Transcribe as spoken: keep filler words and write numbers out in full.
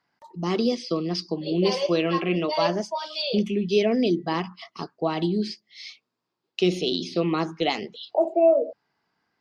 Varias zonas comunes fueron renovadas, incluyendo el bar Aquarius, que se hizo más grande.